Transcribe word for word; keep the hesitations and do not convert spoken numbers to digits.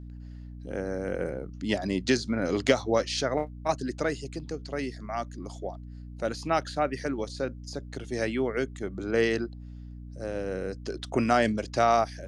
يعني جزء من القهوة، الشغلات اللي تريحك أنت وتريح معاك الإخوان. فالسناكس هذه حلوة، تسكر فيها يوعك بالليل، تكون نايم مرتاح،